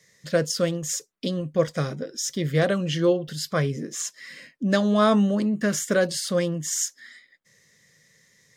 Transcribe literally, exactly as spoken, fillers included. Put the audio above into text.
tradições importadas, que vieram de outros países. Não há muitas tradições